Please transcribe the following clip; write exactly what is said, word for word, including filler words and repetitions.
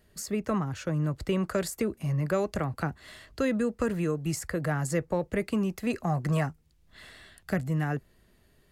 svetomašo in ob tem krstil enega otroka. To je bil prvi obisk Gaze po prekinitvi ognja. Kardinal